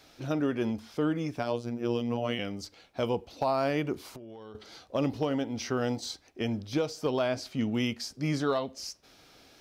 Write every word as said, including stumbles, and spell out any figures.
one hundred thirty thousand Illinoisans have applied for unemployment insurance in just the last few weeks. These are outstanding.